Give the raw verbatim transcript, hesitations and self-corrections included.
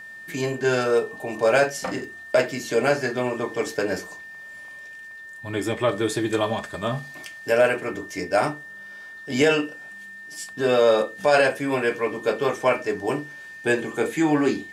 fiind cumpărați, achiziționați de domnul doctor Stănescu. Un exemplar deosebit de la matcă, da? De la reproducție, da. El uh, pare a fi un reproducător foarte bun, pentru că fiul lui